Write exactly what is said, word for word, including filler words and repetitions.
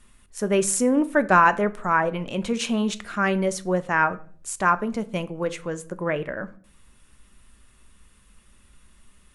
So they soon forgot their pride and interchanged kindness without stopping to think which was the greater.